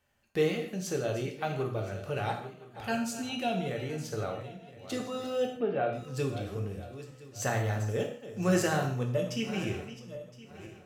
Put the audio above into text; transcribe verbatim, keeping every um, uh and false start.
बे ओनसोलारि आंगुर बागानफोरा फ्रान्सनि गामियारि ओनसोलाव जोबोद मोजां जौ दिहुनो, जाय आंनो मोजां मोन्दांथि होयो।